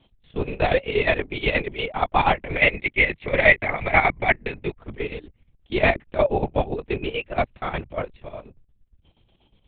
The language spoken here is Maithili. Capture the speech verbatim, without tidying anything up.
सुंदर एयरबीएनबी अपार्टमेंट के छोड़ैत हमरा बड्ड दुख भेल, किएक तऽ ओ बहुत नीक स्थान पर छल।